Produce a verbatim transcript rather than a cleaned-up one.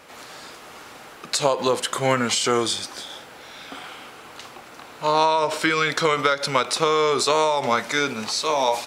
The top left corner shows it. Oh, feeling coming back to my toes. Oh my goodness. Oh.